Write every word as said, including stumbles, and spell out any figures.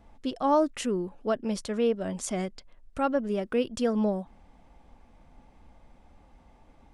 be all true what Mister Raeburn said, probably a great deal more.